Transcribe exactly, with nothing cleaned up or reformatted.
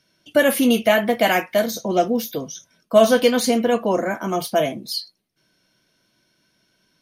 per afinitat de caràcters o de gustos, cosa que no sempre ocorre amb els parents.